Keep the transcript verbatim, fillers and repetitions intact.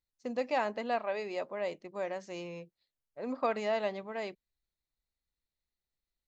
Siento que antes la revivía por ahí, tipo era así, el mejor día del año por ahí.